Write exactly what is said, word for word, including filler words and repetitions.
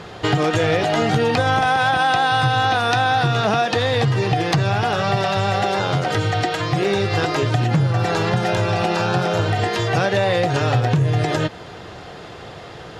Hare Krishna Hare Krishna Krishna Krishna Hare Hare.